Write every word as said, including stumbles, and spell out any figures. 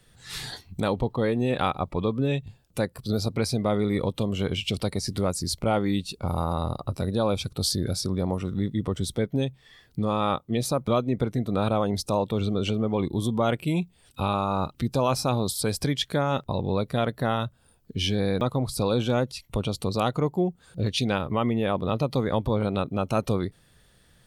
na upokojenie a, a podobne, tak sme sa presne bavili o tom, že, že čo v takej situácii spraviť a, a tak ďalej, však to si asi ľudia môžu vy, vypočuť spätne. No a mne sa dva dní pred týmto nahrávaním stalo to, že sme, že sme boli u zubárky a pýtala sa ho sestrička alebo lekárka, že na kom chce ležať počas toho zákroku, že či na mamine alebo na tatovi, a on povedal, že na, na tatovi.